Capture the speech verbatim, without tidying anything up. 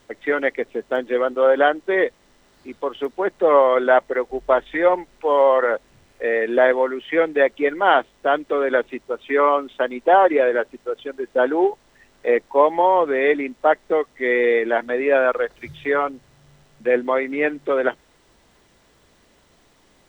acciones que se están llevando adelante y por supuesto la preocupación por eh, la evolución de aquí en más, tanto de la situación sanitaria, de la situación de salud, eh, como del impacto que las medidas de restricción del movimiento de las